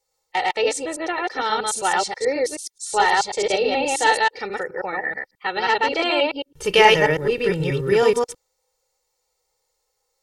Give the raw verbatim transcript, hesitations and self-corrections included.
at facebook.com slash groups slash today comfort corner. Have a happy day. Together, we bring you real